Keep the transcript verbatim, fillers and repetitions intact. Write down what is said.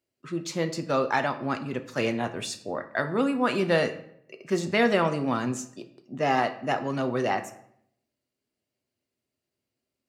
who tend to go, I don't want you to play another sport. I really want you to, because they're the only ones that that will know where that's